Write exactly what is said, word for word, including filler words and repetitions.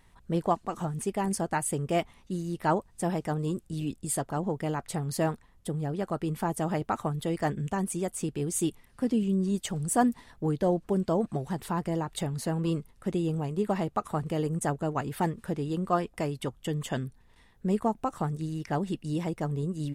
美國北韓之間所達成嘅二二九就係舊年二月二十九號嘅立場上，仲有一個變化就係北韓最近唔單止一次表示佢哋願意重新回到半島無核化嘅立場上面，佢哋認為呢個係北韓嘅領袖嘅遺訓，佢哋應該繼續遵循。美國北韓二二九協議喺舊年二月